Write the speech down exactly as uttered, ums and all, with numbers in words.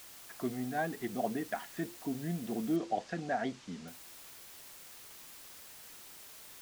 La communale est bordée par sept communes dont deux en Seine-Maritime.